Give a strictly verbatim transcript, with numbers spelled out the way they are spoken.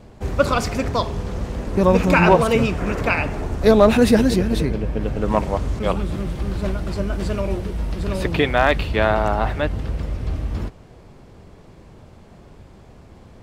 ادخل على سكتك طب. يلا نتكعب الله لا يهينكم نتكعب. يلا احلى شيء احلى شيء احلى شيء. حلو حلو مره. يلا نزلنا نزلنا نزلنا نزلنا. سكين معك يا احمد.